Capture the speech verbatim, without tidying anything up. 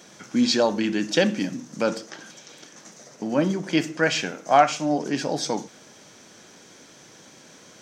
we shall be the champion. But when you give pressure, Arsenal is also